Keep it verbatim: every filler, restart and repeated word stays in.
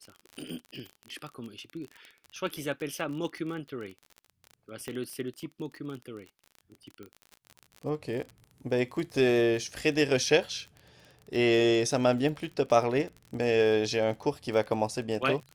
ça. Je sais pas comment, je sais plus. Je crois qu'ils appellent ça mockumentary. C'est le, c'est le type mockumentary, un petit peu. Ok. Ben écoute, euh, je ferai des recherches et ça m'a bien plu de te parler, mais euh, j'ai un cours qui va commencer bientôt. Ouais.